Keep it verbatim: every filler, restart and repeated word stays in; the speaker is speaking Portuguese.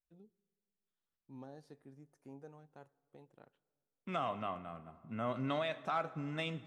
mas acredito que ainda não é tarde para entrar. Não, não, não, não. Não, não é tarde nem